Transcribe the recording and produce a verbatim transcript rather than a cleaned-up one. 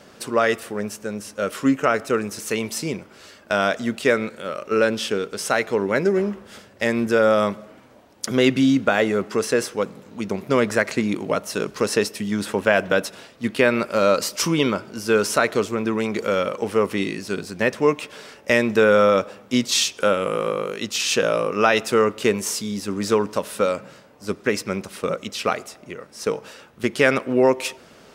To light, for instance, uh, three characters in the same scene. Uh, you can uh, launch a, a cycle rendering, and uh, maybe by a process, what we don't know exactly what uh, process to use for that, but you can uh, stream the cycles rendering uh, over the, the, the network, and uh, each, uh, each uh, lighter can see the result of uh, the placement of uh, each light here. So they can work